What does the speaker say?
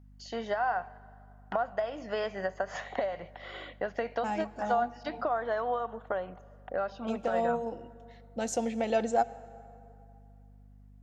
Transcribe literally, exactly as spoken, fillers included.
assisti já umas dez vezes essa série. Eu sei todos ah, os então... episódios de cor, já. Eu amo Friends. Eu acho muito então, legal. Nós somos melhores a